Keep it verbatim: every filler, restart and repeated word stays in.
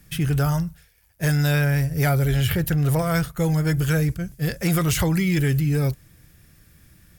gedaan. En uh, ja, er is een schitterende vlag gekomen, heb ik begrepen. Uh, een van de scholieren die dat